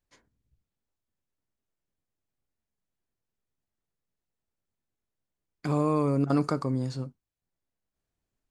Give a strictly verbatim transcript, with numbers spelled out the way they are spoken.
Oh, no, nunca comí eso.